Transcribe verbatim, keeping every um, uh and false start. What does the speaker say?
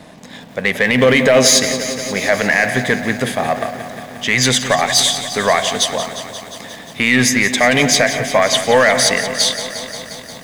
But if anybody does sin, we have an advocate with the Father, Jesus Christ, the righteous one. He is the atoning sacrifice for our sins,